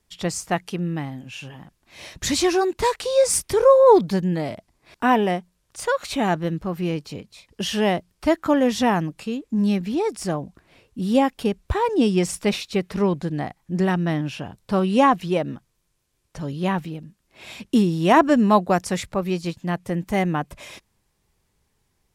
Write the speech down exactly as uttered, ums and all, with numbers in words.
jeszcze z takim mężem. Przecież on taki jest trudny. Ale co chciałabym powiedzieć? Że te koleżanki nie wiedzą, jakie panie jesteście trudne dla męża. To ja wiem. To ja wiem. I ja bym mogła coś powiedzieć na ten temat.